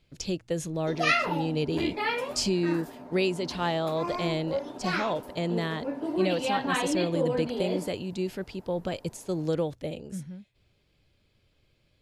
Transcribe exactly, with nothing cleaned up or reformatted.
take this larger community to raise a child and to help. And that, you know, it's not necessarily the big things that you do for people, but it's the little things. Mm-hmm.